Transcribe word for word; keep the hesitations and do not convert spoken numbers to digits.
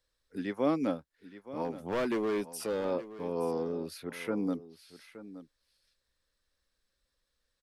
Ливана а, вваливается а, совершенно